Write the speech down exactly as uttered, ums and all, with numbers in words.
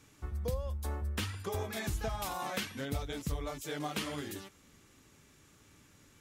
Oh, come stai? Nella danzola insieme a noi.